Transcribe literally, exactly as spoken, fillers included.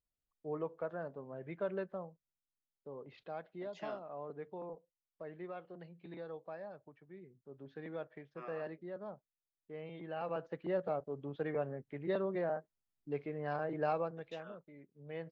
वो लोग कर रहे हैं तो मैं भी कर लेता हूँ। तो स्टार्ट किया था, अच्छा। और देखो पहली बार तो नहीं क्लियर हो पाया कुछ भी, तो दूसरी बार फिर से हाँ। तैयारी किया था। यहीं इलाहाबाद से किया था तो दूसरी बार में क्लियर हो गया है। लेकिन यहाँ इलाहाबाद में क्या है अच्छा। ना कि मेंस